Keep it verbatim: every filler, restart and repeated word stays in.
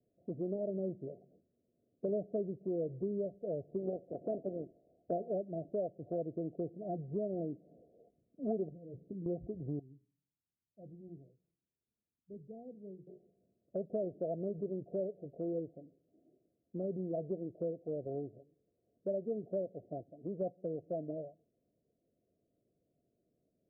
if you're not an atheist. So let's say that you're a deist or a theist or something like, like myself before I became a Christian. I generally would have had a theistic view of the universe. But God was, okay, so I may give him credit for creation. Maybe I give him credit for evolution. But I give him credit for something. He's up there somewhere.